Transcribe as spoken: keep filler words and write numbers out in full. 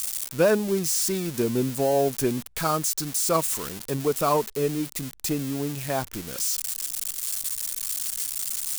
then we see them involved in constant suffering and without any continuing happiness.